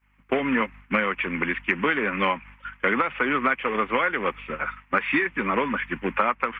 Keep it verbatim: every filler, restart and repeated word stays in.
помню, мы очень близки были, но когда Союз начал разваливаться, на съезде народных депутатов